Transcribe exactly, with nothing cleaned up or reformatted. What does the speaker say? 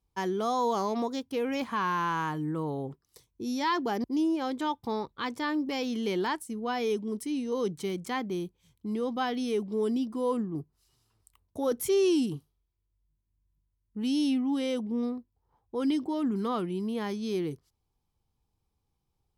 Àlọ́ o, àwọn ọmọ kékeré àlọ́. Ìyá àgbà ní ọjọ́ kan, ajá ń gbẹ́ ilẹ̀ láti wá eegun tí yóò jẹ jáde ni ó bá rí eegun onígóòlù. Kò tíì rí irú eegun onígóòlù náà rí ní ayé rẹ̀.